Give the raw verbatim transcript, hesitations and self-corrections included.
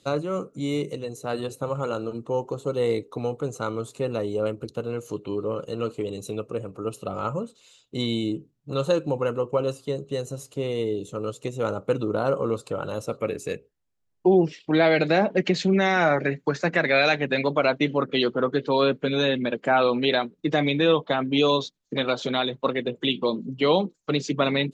Ensayo y el ensayo estamos hablando un poco sobre cómo pensamos que la I A va a impactar en el futuro en lo que vienen siendo, por ejemplo, los trabajos y no sé, como por ejemplo, cuáles pi- piensas que son los que se van a perdurar o los que van a desaparecer. Uf, la verdad es que es una respuesta cargada la que tengo para ti porque yo creo que todo depende del mercado, mira, y también de los cambios generacionales, porque te explico, yo principalmente